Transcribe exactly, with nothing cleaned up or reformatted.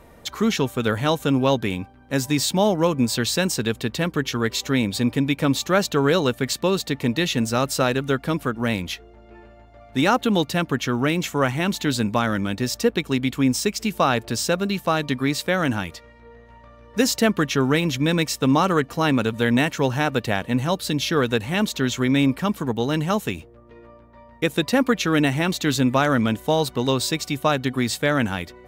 It's crucial for their health and well-being, as these small rodents are sensitive to temperature extremes and can become stressed or ill if exposed to conditions outside of their comfort range. The optimal temperature range for a hamster's environment is typically between sixty-five to seventy-five degrees Fahrenheit. This temperature range mimics the moderate climate of their natural habitat and helps ensure that hamsters remain comfortable and healthy. If the temperature in a hamster's environment falls below sixty-five degrees Fahrenheit,